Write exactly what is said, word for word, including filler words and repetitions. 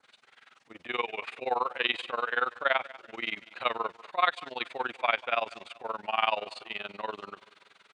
We do it with four A-Star aircraft. We cover approximately forty-five thousand square miles in northern